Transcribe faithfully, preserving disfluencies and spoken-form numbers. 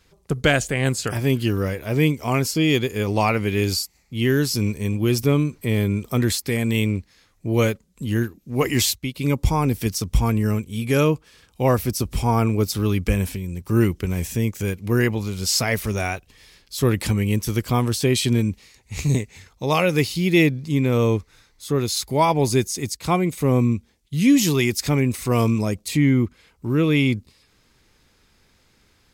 the best answer. I think you're right. I think, honestly, it, a lot of it is years and, and wisdom and understanding what you're what you're speaking upon, if it's upon your own ego or if it's upon what's really benefiting the group. And I think that we're able to decipher that sort of coming into the conversation. And a lot of the heated, you know, sort of squabbles, it's it's coming from, usually it's coming from like two really